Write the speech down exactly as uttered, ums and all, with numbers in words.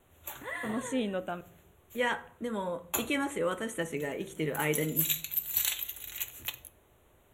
このシーンのため。いやでもいけますよ、私たちが生きてる間に。